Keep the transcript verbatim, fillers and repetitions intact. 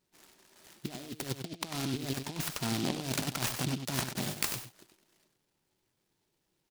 Ja eikö kukaan vielä koskaan ole rakastanut tarpeeksi?